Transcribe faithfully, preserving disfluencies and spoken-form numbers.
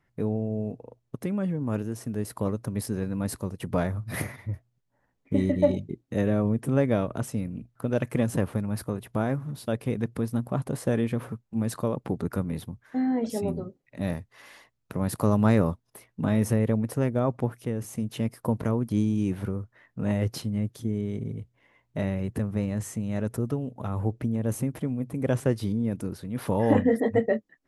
Eu, eu tenho mais memórias assim da escola, eu também estudei numa escola de bairro. E era muito legal. Assim, quando eu era criança eu fui numa escola de bairro, só que aí depois na quarta série eu já fui pra uma escola pública mesmo. Ah, já Assim, mudou. é, para uma escola maior. Mas aí era muito legal porque assim, tinha que comprar o livro, né? Tinha que. É, e também assim, era tudo. um- A roupinha era sempre muito engraçadinha dos uniformes, né?